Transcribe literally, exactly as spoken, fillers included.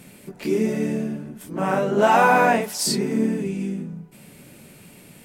Give my life to you.